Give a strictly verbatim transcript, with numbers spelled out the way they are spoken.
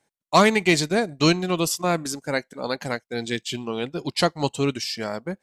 Aynı gecede Donnie'nin odasına abi bizim karakterin, ana karakterin Jet Li'nin oynadığı uçak motoru düşüyor abi.